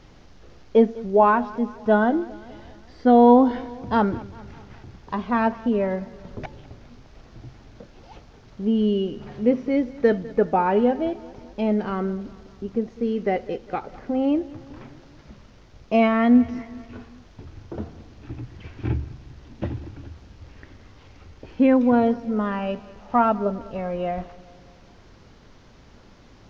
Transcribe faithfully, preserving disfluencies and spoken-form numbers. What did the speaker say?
it's washed, it's done. So um, I have here the this is the the body of it, and um, you can see that it got clean, and here was my problem area.